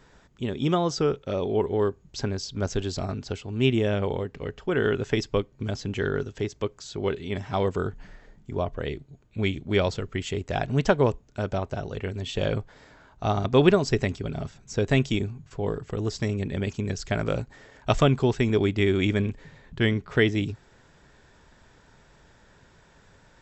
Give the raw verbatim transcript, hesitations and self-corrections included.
you know, email us uh, or, or send us messages on social media or or Twitter, the Facebook Messenger, the Facebooks, or what, you know, however you operate. We we also appreciate that, and we talk about about that later in the show. Uh, but we don't say thank you enough. So thank you for for listening and, and making this kind of a a fun, cool thing that we do, even doing crazy